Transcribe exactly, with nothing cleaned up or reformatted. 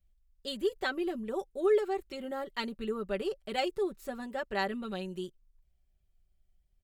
ఇది తమిళంలో ఊళ్లవర్ తిరునాల్ అని పిలువబడే రైతు ఉత్సవంగా ప్రారంభమైంది.